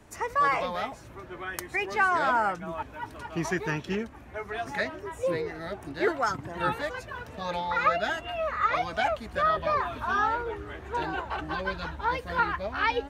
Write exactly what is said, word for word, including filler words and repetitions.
High five! Great job! Can you say thank you? Okay, swing it up and down. You're welcome. Perfect. Pull it all the way back. All the way back. Keep that elbow off the floor. And lower the, the front of your bow.